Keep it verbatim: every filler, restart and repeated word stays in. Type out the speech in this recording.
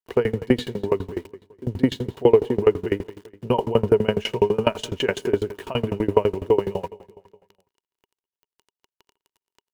playing decent rugby, decent quality rugby, not one-dimensional, and that suggests there's a kind of revival going on.